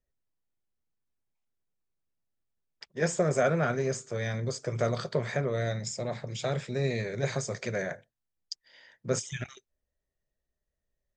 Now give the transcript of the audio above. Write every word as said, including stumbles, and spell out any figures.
يا اسطى انا زعلان عليه يا اسطى، يعني بص كانت علاقتهم حلوه يعني الصراحه، مش عارف ليه ليه حصل كده يعني. بس يعني